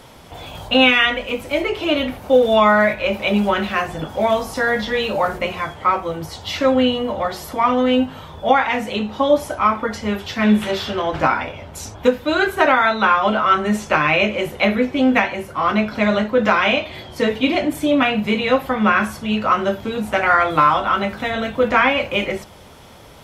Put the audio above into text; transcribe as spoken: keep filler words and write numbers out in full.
And it's indicated for if anyone has an oral surgery or if they have problems chewing or swallowing, or as a post-operative transitional diet. The foods that are allowed on this diet is everything that is on a clear liquid diet. So if you didn't see my video from last week on the foods that are allowed on a clear liquid diet, it is